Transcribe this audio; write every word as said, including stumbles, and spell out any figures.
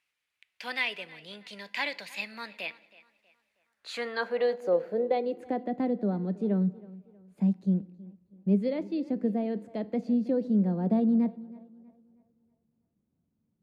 都内でも人気のタルト専門店。旬のフルーツをふんだんに使ったタルトはもちろん、最近珍しい食材を使った新商品が話題になって